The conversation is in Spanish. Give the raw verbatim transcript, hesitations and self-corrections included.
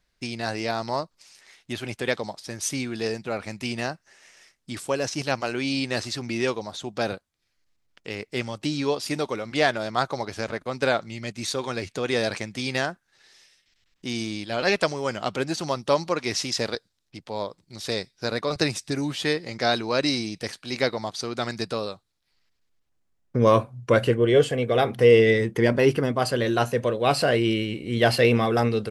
argentinas, digamos, y es una historia como sensible dentro de Argentina, y fue a las Islas Malvinas, hizo un video como súper eh, emotivo, siendo colombiano, además como que se recontra mimetizó con la historia de Argentina, y la verdad que está muy bueno, aprendes un montón porque sí, se re- tipo, no sé, se recontra instruye en cada lugar y te explica como absolutamente todo. Wow, pues qué curioso, Nicolás. Te, te voy a pedir que me pases el enlace por WhatsApp y, y ya seguimos hablando.